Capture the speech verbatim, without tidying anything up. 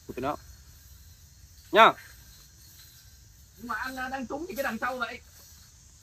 của tụi nó nha. Nhưng mà anh đang trúng những cái đằng sau vậy.